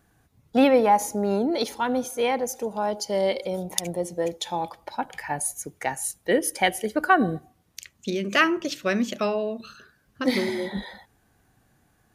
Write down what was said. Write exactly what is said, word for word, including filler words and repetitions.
Liebe Jasmin, ich freue mich sehr, dass du heute im Femvisible Talk Podcast zu Gast bist. Herzlich willkommen. Vielen Dank, ich freue mich auch. Hallo.